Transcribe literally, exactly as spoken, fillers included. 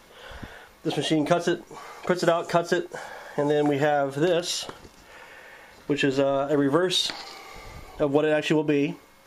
This machine cuts it, puts it out, cuts it, and then we have this, which is a, a reverse of what it actually will be.